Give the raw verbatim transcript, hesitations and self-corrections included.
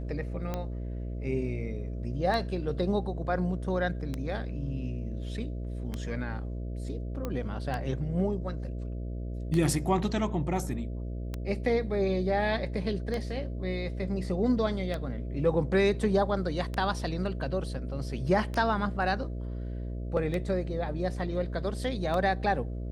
teléfono eh, diría que lo tengo que ocupar mucho durante el día y sí, funciona sin problema. O sea, es muy buen teléfono. ¿Y hace cuánto te lo compraste, Nico? Este eh, ya, este es el trece, eh, este es mi segundo año ya con él. Y lo compré de hecho ya cuando ya estaba saliendo el catorce, entonces ya estaba más barato por el hecho de que había salido el catorce y ahora, claro,